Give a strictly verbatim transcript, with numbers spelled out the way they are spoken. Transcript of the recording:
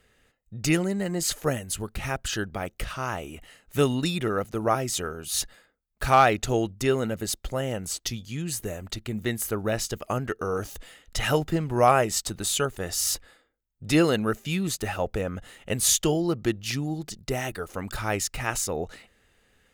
Dylan and his friends were captured by Kai, the leader of the Risers. Kai told Dylan of his plans to use them to convince the rest of Underearth to help him rise to the surface. Dylan refused to help him and stole a bejeweled dagger from Kai's castle